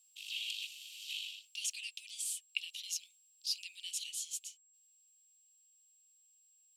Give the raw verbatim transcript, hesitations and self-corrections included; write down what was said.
Parce que la police et la prison sont des menaces racistes.